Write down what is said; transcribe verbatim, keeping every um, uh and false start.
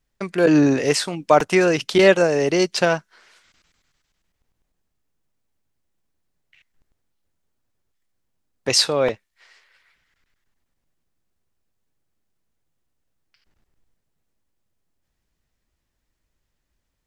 ejemplo, el- es un partido de izquierda, de derecha. P S O E.